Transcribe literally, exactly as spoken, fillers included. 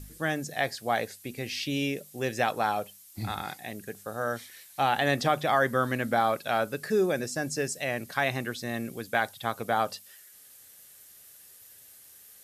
friend's ex-wife because she lives out loud, uh, and good for her. Uh, and then talked to Ari Berman about uh, the coup and the census, and Kaya Henderson was back to talk about